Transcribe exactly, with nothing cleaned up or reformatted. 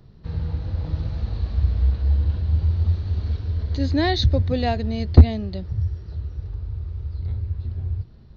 ты знаешь популярные тренды